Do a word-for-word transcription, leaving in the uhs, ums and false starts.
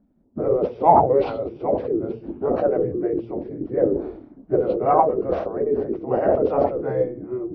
The song and something that how can it be made something new? And it's now because for anything. So what happens after they um,